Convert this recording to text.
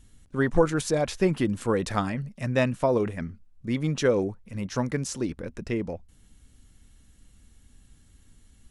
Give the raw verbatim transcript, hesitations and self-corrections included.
The reporter sat thinking for a time and then followed him, leaving Joe in a drunken sleep at the table.